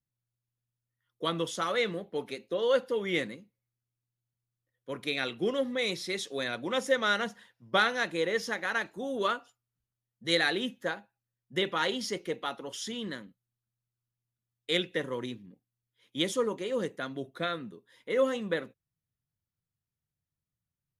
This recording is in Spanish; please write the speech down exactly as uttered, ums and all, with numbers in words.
Cuando sabemos, porque todo esto viene, porque en algunos meses o en algunas semanas van a querer sacar a Cuba de la lista de países que patrocinan el terrorismo. Y eso es lo que ellos están buscando. Ellos han invertido